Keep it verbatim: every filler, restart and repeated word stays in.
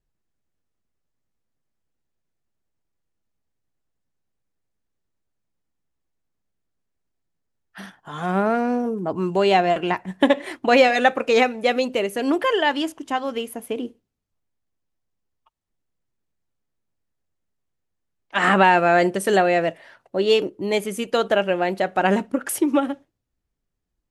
Ah, va- voy a verla. Voy a verla porque ya, ya me interesó. Nunca la había escuchado de esa serie. Ah, va, va, va, entonces la voy a ver. Oye, necesito otra revancha para la próxima.